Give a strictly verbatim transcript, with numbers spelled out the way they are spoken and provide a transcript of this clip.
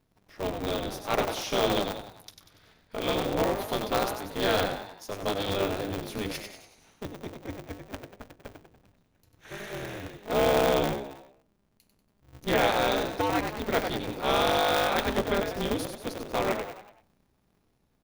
Problems. Хорошо. Hello world, fantastic. Yeah, somebody learned a new trick. uh, yeah, Tarek Ibrahim. Uh, I have a bad news, Mister Tarek.